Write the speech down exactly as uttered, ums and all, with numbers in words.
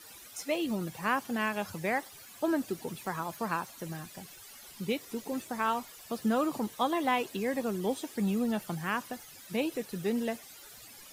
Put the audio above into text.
tweehonderd Havenaren gewerkt om een toekomstverhaal voor Haven te maken. Dit toekomstverhaal was nodig om allerlei eerdere losse vernieuwingen van Haven beter te bundelen